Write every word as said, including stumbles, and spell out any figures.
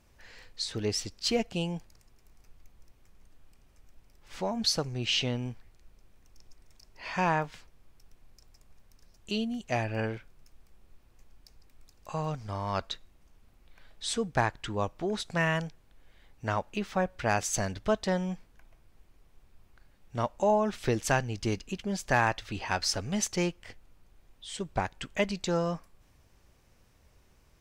So let's say checking form submission have any error or not. So back to our Postman. Now if I press send button, now all fields are needed. It means that we have some mistake. So back to editor.